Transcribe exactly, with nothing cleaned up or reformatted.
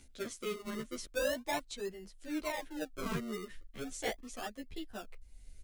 Just then one of the spoiled duck children flew down from the barn roof and sat beside the peacock.